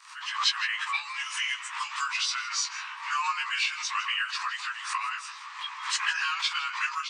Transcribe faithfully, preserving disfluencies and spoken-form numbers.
To make all new vehicle purchases non-emissions by the year twenty thirty-five, and add to that members